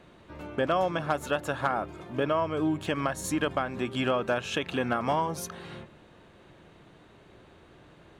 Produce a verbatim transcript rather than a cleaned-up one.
به نام حضرت حق، به نام او که مسیر بندگی را در شکل نماز